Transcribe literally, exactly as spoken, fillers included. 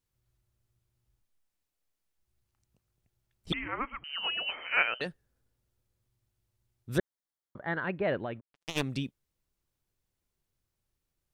And I get it, like, damn deep